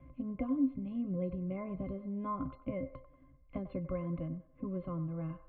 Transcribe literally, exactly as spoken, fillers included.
"In God's name, Lady Mary, that is not it," answered Brandon, who was on the raft.